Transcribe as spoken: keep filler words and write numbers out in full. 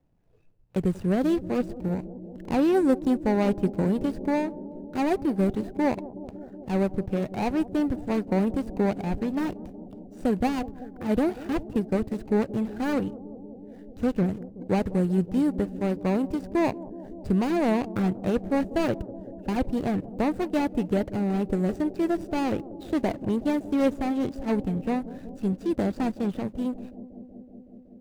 It is ready for school. Are you looking forward to going to school? I like to go to school. I will prepare everything before going to school every night, so that I don't have to go to school in a hurry. Children, what will you do before going to school? Tomorrow on April third, five p m Don't forget to get online to listen to the story. 是的，明天四月三日下午点钟，请记得上线收听。